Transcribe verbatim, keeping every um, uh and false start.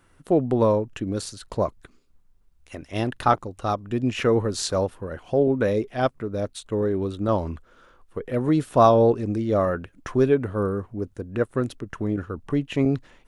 Full blow to Missus Cluck, and Aunt Cockletop didn't show herself for a whole day after that story was known, for every fowl in the yard twitted her with the difference between her preaching